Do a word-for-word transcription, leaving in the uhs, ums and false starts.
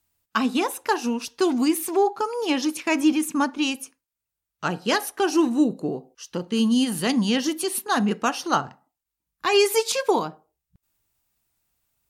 А я скажу, что вы с Вуком нежить ходили смотреть. А я скажу Вуку, что ты не из-за нежити с нами пошла. А из-за чего?